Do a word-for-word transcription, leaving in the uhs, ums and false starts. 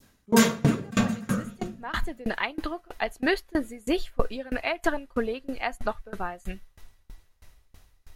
Die Polizistin machte den Eindruck, als müsste sie sich vor ihren älteren Kollegen erst noch beweisen.